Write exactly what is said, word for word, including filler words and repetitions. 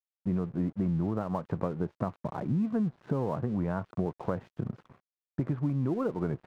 you know, they, they know that much about this stuff. But even so, I think we ask more questions because we know that we're going to